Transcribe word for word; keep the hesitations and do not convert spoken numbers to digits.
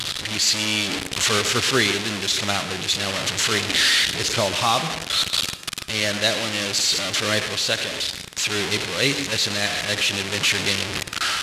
you see for, for free. It didn't just come out, they just now went for free. It's called Hob, and that one is uh, from April second through April eighth. That's an action-adventure game.